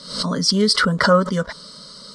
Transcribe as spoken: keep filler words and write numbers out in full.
is used to encode the